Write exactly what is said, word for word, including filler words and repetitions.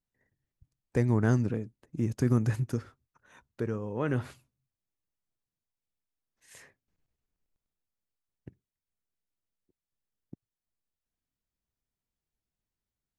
Tengo un Android y estoy contento. Pero bueno,